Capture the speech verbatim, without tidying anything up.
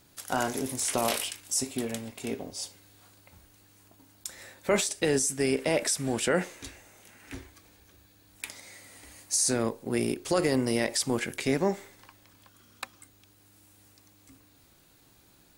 and we can start securing the cables. First is the X motor. So we plug in the X motor cable,